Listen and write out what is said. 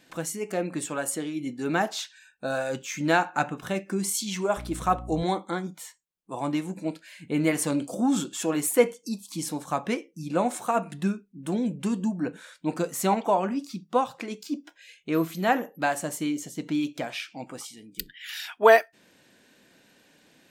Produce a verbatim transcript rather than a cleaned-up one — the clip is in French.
Préciser quand même que sur la série des deux matchs, euh, tu n'as à peu près que six joueurs qui frappent au moins un hit. Rendez-vous compte. Et Nelson Cruz, sur les sept hits qui sont frappés, il en frappe deux, dont deux doubles. Donc c'est encore lui qui porte l'équipe. Et au final, bah ça s'est, ça s'est payé cash en post-season game. Ouais.